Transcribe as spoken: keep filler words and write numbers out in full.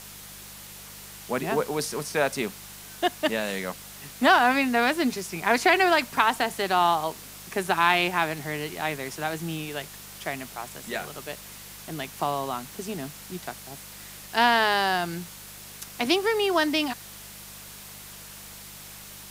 What, yeah. what, what's, what stood out to you? Yeah, there you go. No, I mean, that was interesting. I was trying to, like, process it all because I haven't heard it either. So that was me, like, trying to process yeah. it a little bit and, like, follow along. Because, you know, you talk fast. Um, I think for me, one thing